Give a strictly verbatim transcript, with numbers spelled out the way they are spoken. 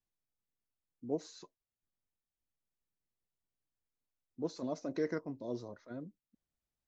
بص بص انا اصلا كده كده كنت ازهر، فاهم؟